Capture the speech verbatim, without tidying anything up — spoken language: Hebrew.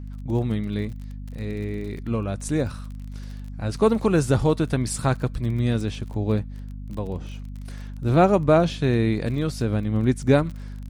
גורמים לי אה, לא להצליח. אז קודם כל לזהות את המשחק הפנימי הזה שקורה בראש. הדבר הבא שאני עושה, ואני ממליץ גם